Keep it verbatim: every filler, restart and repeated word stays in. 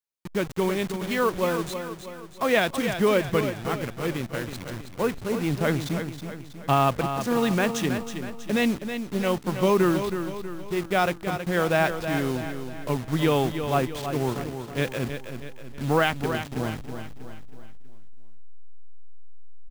Because going into here it was, oh yeah, Tu's good, but he's not going to play the entire season. Well, he played the entire season, uh, but it doesn't really mention it. And then, you know, for voters, they've got to compare that to a real life story, a, a, a miraculous story.